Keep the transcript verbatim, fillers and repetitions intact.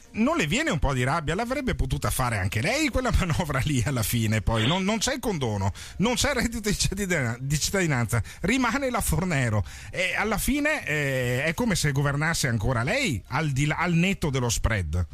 non le viene un po' di rabbia? L'avrebbe potuta fare anche lei quella manovra lì alla fine, poi non, non c'è il condono, non c'è il reddito di cittadinanza, di cittadinanza rimane la Fornero e alla fine eh, è come se governasse ancora lei al, di là, al netto dello spread.